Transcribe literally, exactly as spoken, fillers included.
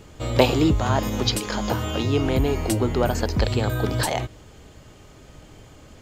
पहली बार कुछ लिखा था और ये मैंने गूगल द्वारा सर्च करके आपको दिखाया है।